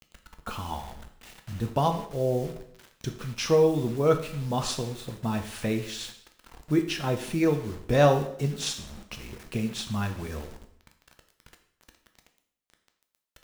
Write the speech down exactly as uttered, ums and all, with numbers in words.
calm, and above all, to control the working muscles of my face, which I feel rebel instantly against my will.